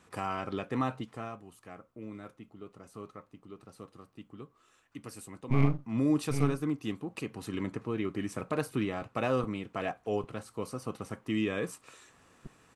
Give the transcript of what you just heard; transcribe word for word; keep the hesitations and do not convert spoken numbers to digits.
buscar la temática, buscar un artículo tras otro artículo tras otro artículo. Y pues eso me tomaba Mm, muchas mm, horas de mi tiempo que posiblemente podría utilizar para estudiar, para dormir, para otras cosas, otras actividades.